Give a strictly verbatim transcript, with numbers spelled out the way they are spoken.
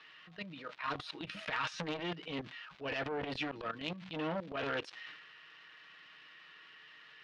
something that you're absolutely fascinated in whatever it is you're learning, you know, whether it's